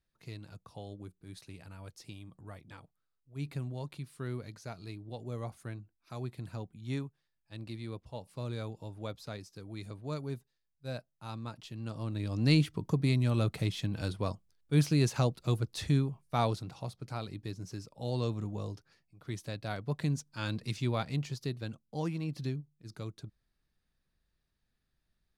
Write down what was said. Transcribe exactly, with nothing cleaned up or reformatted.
book in a call with Boostly and our team right now. We can walk you through exactly what we're offering, how we can help you, and give you a portfolio of websites that we have worked with that are matching not only your niche, but could be in your location as well. Boostly has helped over two thousand hospitality businesses all over the world increase their direct bookings. And if you are interested, then all you need to do is go to